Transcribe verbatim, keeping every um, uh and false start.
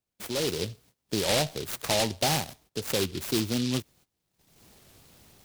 Later, the office called back to say the season was